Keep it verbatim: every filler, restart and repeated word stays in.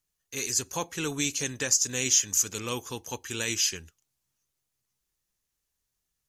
It is a popular weekend destination for the local population.